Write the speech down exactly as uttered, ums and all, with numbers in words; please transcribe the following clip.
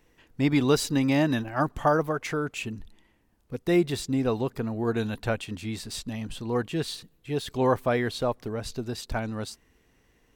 maybe listening in and aren't part of our church, and but they just need a look and a word and a touch in Jesus' name. So Lord, just, just glorify yourself the rest of this time, the rest